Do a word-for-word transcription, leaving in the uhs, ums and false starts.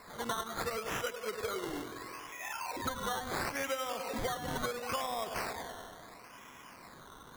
financial secretary, to consider what will cost